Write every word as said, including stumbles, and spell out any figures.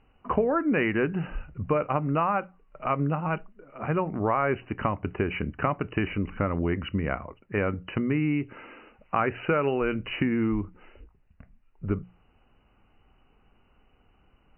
Coordinated, but I'm not, I'm not, I don't rise to competition. Competition kind of wigs me out. And to me, I settle into the